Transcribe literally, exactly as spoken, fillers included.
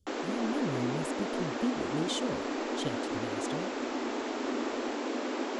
Your memory must be conveniently short, checked the master.